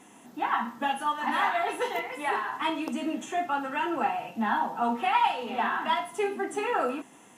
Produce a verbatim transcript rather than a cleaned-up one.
Yeah. That's all that matters. Yeah. And you didn't trip on the runway? No. Okay. Yeah. That's two for two. You